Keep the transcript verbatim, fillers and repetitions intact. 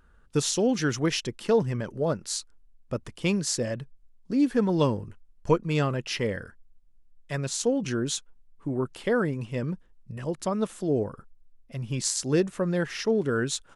The soldiers wished to kill him at once, but the king said, "Leave him alone, put me on a chair." And the soldiers who were carrying him knelt on the floor, and he slid from their shoulders